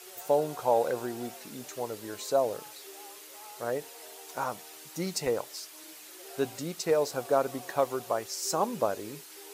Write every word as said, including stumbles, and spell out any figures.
phone call every week to each one of your sellers, right? Um, details. The details have got to be covered by somebody